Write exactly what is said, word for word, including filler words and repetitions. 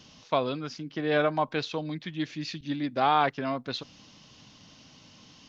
falando assim que ele era uma pessoa muito difícil de lidar, que era uma pessoa